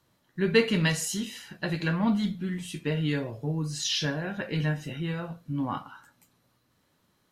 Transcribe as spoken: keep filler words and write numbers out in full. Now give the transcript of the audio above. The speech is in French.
Le bec est massif, avec la mandibule supérieure rose chair et l'inférieure noire.